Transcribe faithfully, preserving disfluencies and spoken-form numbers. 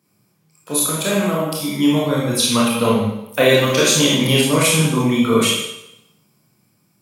Po skończeniu nauki nie mogłem wytrzymać w domu, a jednocześnie nieznośny był mi gość.